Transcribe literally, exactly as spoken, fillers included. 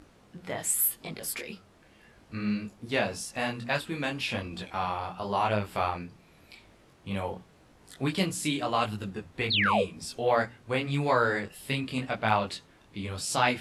this industry. Mm, yes, and as we mentioned, uh, a lot of, um, you know, we can see a lot of the b big names, or when you are thinking about, you know, sci-fi